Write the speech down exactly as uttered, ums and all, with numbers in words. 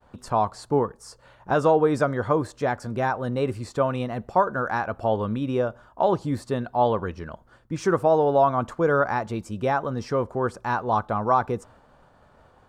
Talk Sports. As always, I'm your host, Jackson Gatlin, native Houstonian and partner at Apollo Media, all Houston, all original. Be sure to follow along on Twitter at J T Gatlin, the show, of course, at Locked On Rockets.